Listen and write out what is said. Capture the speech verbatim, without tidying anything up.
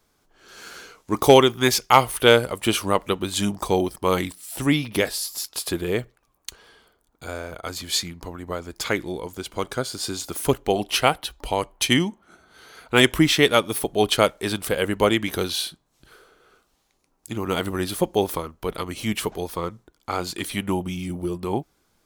Recording this after I've just wrapped up a Zoom call with my three guests today. Uh, as you've seen probably by the title of this podcast, this is the Football Chat Part two. And I appreciate that the Football Chat isn't for everybody because, you know, not everybody's a football fan, but I'm a huge football fan, as if you know me, you will know.